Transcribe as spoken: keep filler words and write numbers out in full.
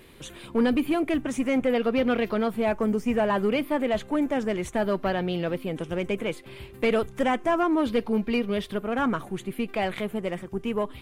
Una ambición que el presidente del gobierno reconoce ha conducido a la dureza de las cuentas del Estado para mil novecientos noventa y tres. Pero tratábamos de cumplir nuestro programa, justifica el jefe del Ejecutivo